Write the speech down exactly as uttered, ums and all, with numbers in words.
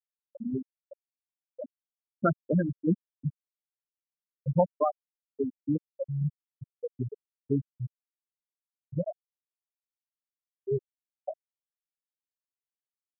Tack så hemskt mycket. Jag hoppas att du